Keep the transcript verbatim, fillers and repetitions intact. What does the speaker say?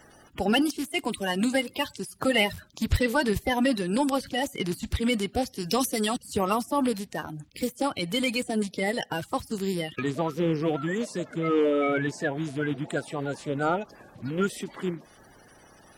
pour manifester contre la nouvelle carte scolaire qui prévoit de fermer de nombreuses classes et de supprimer des postes d'enseignants sur l'ensemble du Tarn. Christian est délégué syndical à Force ouvrière. Les enjeux aujourd'hui, c'est que les services de l'éducation nationale ne suppriment